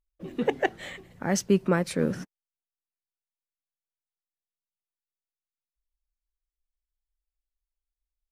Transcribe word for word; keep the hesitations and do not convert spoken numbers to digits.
I speak my truth.